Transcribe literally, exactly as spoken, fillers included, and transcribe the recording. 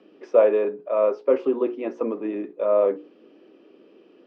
excited, uh, especially looking at some of the uh,